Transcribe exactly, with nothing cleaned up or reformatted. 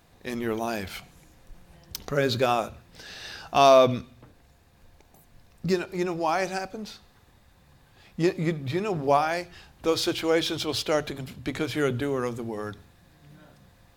in your life. Praise God. Um, you know, you know why it happens? You, you, do you know why those situations will start to, because you're a doer of the word.